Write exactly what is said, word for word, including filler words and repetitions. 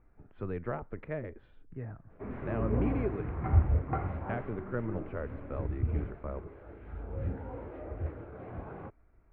So they dropped the case. Yeah. Now, immediately after the criminal charges fell, the accuser filed it.